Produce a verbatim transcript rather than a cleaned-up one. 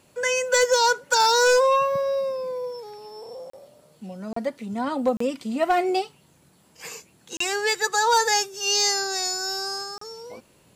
මොනවද පිනා ඔබ මේ කියවන්නේ? කියව එක තමයි දැන් කියවේ.